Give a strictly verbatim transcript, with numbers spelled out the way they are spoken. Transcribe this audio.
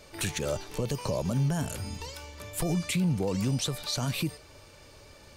literature for the common man. fourteen volumes of Sahitya